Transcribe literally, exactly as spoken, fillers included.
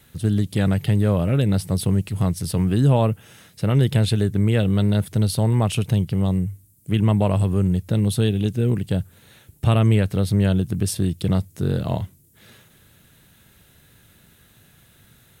Att vi lika gärna kan göra det, nästan så mycket chanser som vi har. Sen har ni kanske lite mer, men efter en sån match så tänker man, vill man bara ha vunnit den, och så är det lite olika parametrar som gör lite besviken att ja.